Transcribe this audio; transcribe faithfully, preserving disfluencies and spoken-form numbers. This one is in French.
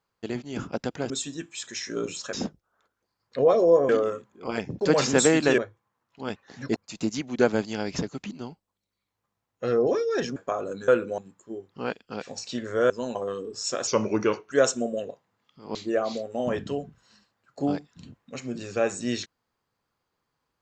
Il allait venir à ta Je me place. suis dit, puisque je, suis, euh, je serais. Ouais, ouais, ouais. Et, euh, ouais. du coup, Toi, moi, tu je me suis savais, la... dit, ouais. ouais. Du Et coup, tu t'es dit, Bouddha va venir avec sa copine, non? euh, ouais, ouais, je me parle à la moi, du coup. Ouais, ouais. Je pense qu'il veut. Euh, ça, ça me regarde plus à ce moment-là. Ouais. Il est à mon nom et tout. Du coup, ouais. moi, je me dis, vas-y, je